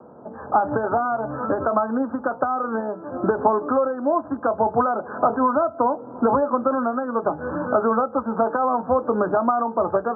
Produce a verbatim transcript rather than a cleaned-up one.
a cerrar esta magnífica tarde de folclore y música popular. Hace un rato, les voy a contar una anécdota. Hace un rato se sacaban fotos, me llamaron para sacar